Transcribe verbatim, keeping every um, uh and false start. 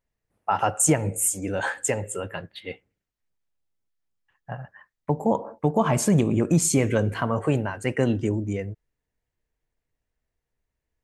把它降级了，这样子的感觉。啊，不过不过还是有有一些人他们会拿这个榴莲